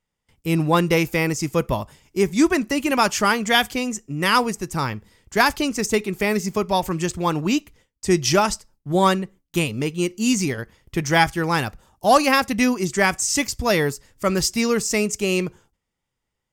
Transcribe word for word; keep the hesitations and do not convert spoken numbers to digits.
in one-day fantasy football. If you've been thinking about trying DraftKings, now is the time. DraftKings has taken fantasy football from just one week to just one game, making it easier to draft your lineup. All you have to do is draft six players from the Steelers-Saints game